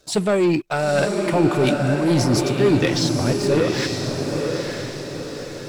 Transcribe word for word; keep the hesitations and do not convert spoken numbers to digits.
some very uh, concrete reasons to do this, right? So